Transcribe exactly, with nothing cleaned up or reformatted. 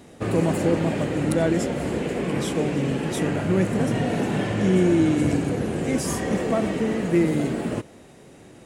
Toma formas particulares que son, que son las nuestras y es, es parte de